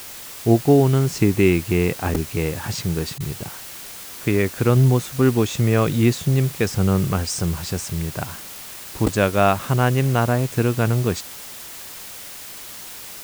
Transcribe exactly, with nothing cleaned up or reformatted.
오고 오는 세대에게 알게 하신 것입니다. 그의 그런 모습을 보시며 예수님께서는 말씀하셨습니다. 부자가 하나님 나라에 들어가는 것이